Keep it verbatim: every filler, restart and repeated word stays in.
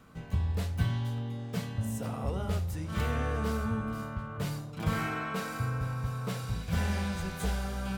It's all up to you.